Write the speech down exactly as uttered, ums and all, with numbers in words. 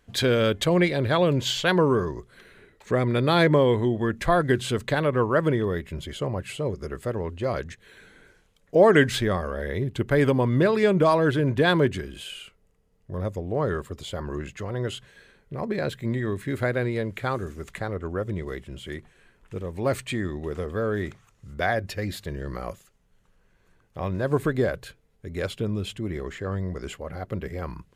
To Tony and Helen Samaru from Nanaimo, who were targets of Canada Revenue Agency, so much so that a federal judge ordered C R A to pay them a million dollars in damages. We'll have the lawyer for the Samarus joining us, and I'll be asking you if you've had any encounters with Canada Revenue Agency that have left you with a very bad taste in your mouth. I'll never forget a guest in the studio sharing with us what happened to him.